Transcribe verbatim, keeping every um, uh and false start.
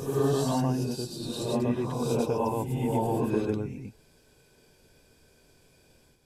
Scientists studied clever evil ability.